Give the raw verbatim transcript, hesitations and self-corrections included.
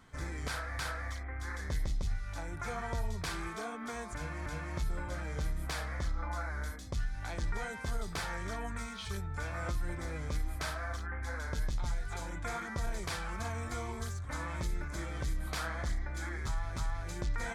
I don't wanna be the man to take away. I work for my own each and every day. I, I got my own, I know it's crazy.